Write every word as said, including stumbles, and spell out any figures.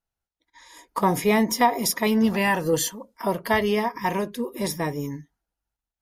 Konfiantza eskaini behar duzu, aurkaria harrotu ez dadin.